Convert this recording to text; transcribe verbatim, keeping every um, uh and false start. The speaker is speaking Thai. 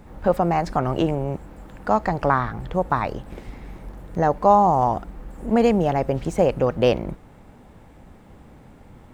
performance ของน้องอิงก็กลางๆทั่วไปแล้วก็ไม่ได้มีอะไรเป็นพิเศษโดดเด่น